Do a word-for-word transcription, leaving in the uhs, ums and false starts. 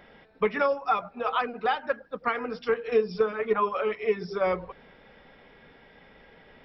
But, you know, uh, I'm glad that the Prime Minister is, uh, you know, is... Uh,